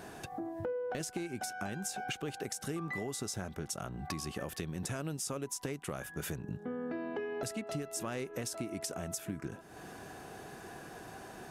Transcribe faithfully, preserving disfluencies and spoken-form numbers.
S G X eins spricht extrem große Samples an, die sich auf dem internen Solid-State-Drive befinden. Es gibt hier zwei S G X eins Flügel.